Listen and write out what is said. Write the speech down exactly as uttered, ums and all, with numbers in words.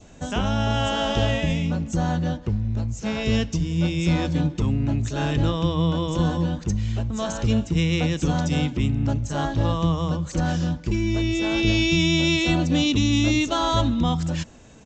Fährt her, in dunkler Nacht, was kommt her durch die Winterpracht, kommt mit Übermacht.